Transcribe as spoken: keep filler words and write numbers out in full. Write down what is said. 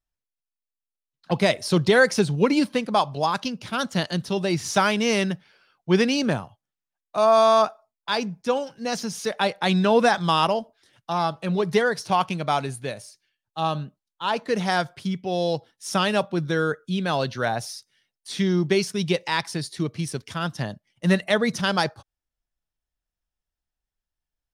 Okay, so Derek says, what do you think about blocking content until they sign in with an email? Uh, I don't necessarily, I, I know that model. Um, and what Derek's talking about is this. Um, I could have people sign up with their email address to basically get access to a piece of content. And then every time I